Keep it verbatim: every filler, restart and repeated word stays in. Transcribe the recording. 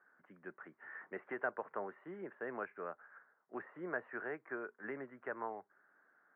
politique de prix. Mais ce qui est important aussi, vous savez, moi je dois aussi m'assurer que les médicaments